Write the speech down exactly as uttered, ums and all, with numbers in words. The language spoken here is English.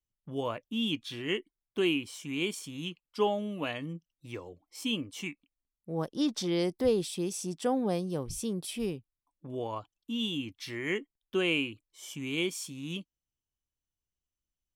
我一直对学习中文有兴趣。我一直对学习中文有兴趣。我一直对学习